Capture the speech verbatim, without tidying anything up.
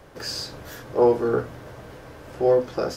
x over four plus